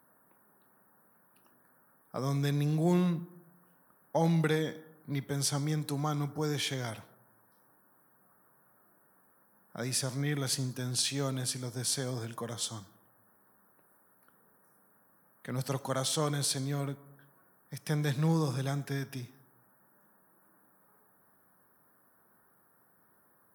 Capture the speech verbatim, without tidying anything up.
a donde ningún hombre ni pensamiento humano puede llegar, a discernir las intenciones y los deseos del corazón. Que nuestros corazones, Señor, estén desnudos delante de ti.